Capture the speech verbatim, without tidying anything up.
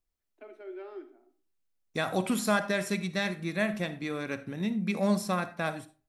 Tabii tabii, devam et abi. Ya otuz saat derse gider girerken bir öğretmenin bir on saat daha üst-